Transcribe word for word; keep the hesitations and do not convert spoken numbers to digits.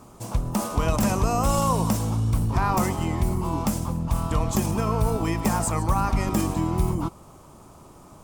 Well, hello, how are you? Don't you know we've got some rockin' to do?